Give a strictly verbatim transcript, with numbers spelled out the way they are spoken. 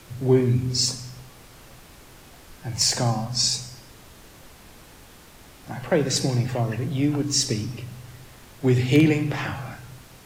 wounds and scars. I pray this morning, Father, that you would speak with healing power